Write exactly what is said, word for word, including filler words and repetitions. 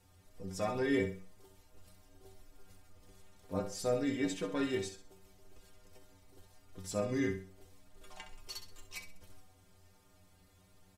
Пацаны. Пацаны, есть что поесть? Пацаны.